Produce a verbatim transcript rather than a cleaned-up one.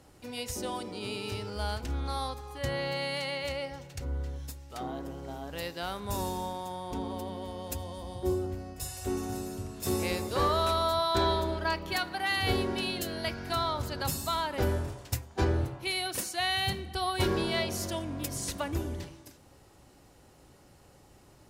I miei sogni la notte, parlare d'amore. Ed ora che avrei mille cose da fare, io sento i miei sogni svanire.